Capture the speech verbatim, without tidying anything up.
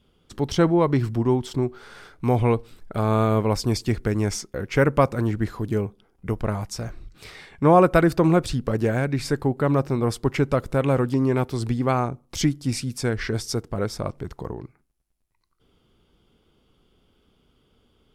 spotřebu, abych v budoucnu mohl uh, vlastně z těch peněz čerpat, aniž bych chodil do práce. No ale tady v tomhle případě, když se koukám na ten rozpočet, tak téhle rodině na to zbývá tři tisíce šest set padesát pět korun.